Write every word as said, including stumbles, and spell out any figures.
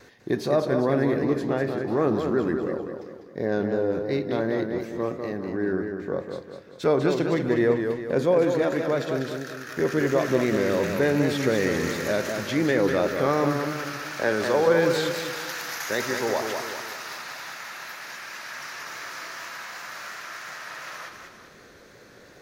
It's up and running. It looks nice. It runs really well. And uh, eight ninety-eight with front and rear trucks. So just a quick video. As always, if you have any questions, feel free to drop me an email, benstrains at gmail dot com. And as always, thank you for watching.